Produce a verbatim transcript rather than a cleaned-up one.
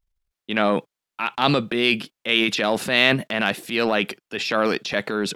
you know, I, I'm a big A H L fan, and I feel like the Charlotte Checkers